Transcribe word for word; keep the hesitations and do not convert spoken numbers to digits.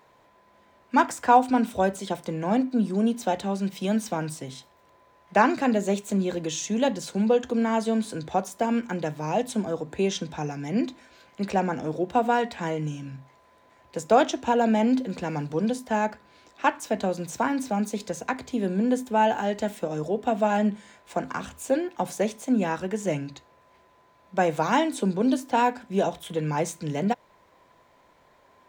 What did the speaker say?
Max Kaufmann freut sich auf den neunten Juni zweitausendvierundzwanzig. Dann kann der sechzehnjährige Schüler des Humboldt-Gymnasiums in Potsdam an der Wahl zum Europäischen Parlament in Klammern Europawahl teilnehmen. Das Deutsche Parlament in Klammern Bundestag hat zweitausendzweiundzwanzig das aktive Mindestwahlalter für Europawahlen von achtzehn auf sechzehn Jahre gesenkt. Bei Wahlen zum Bundestag wie auch zu den meisten Ländern